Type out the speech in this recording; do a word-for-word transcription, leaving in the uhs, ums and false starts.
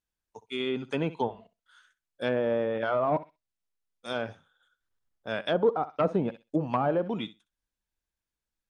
porque não tem nem como. É, ela- é, é, é bo- ah, assim, o mar ele é bonito.